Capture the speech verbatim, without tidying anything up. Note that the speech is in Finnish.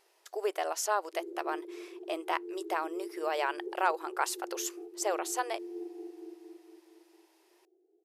kuvitella saavutettavan, entä mitä on nykyajan rauhankasvatus? Seurassanne